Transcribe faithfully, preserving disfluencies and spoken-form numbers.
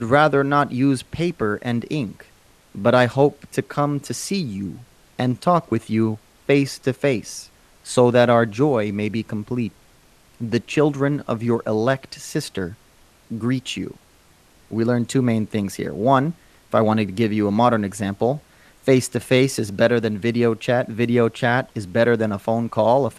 rather not use paper and ink, but I hope to come to see you and talk with you face to face, so that our joy may be complete. The children of your elect sister greet you. We learned two main things here. One, if I wanted to give you a modern example, face to face is better than video chat. Video chat is better than a phone call. A